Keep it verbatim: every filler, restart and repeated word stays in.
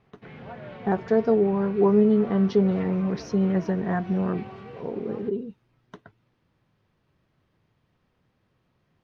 After the war, women in engineering were seen as an abnormality.